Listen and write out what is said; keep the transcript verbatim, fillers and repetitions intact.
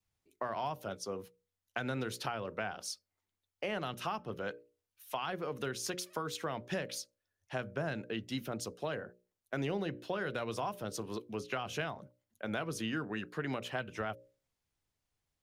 are offensive, and then there's Tyler Bass. And on top of it, five of their six first-round picks have been a defensive player. And the only player that was offensive was, was Josh Allen. And that was a year where you pretty much had to draft